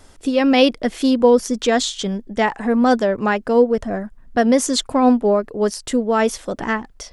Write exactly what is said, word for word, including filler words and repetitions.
Thea made a feeble suggestion that her mother might go with her, but Missus Kronborg was too wise for that.